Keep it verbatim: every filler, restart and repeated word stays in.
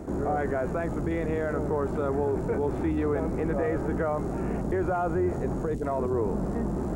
All right, guys, thanks for being here, and of course, uh, we'll we'll see you in, in the days to come. Here's Ozzy. It's breaking all the rules.